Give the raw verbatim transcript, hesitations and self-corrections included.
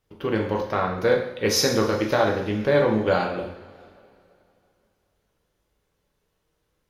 Cultura importante, essendo capitale dell'impero Mughal.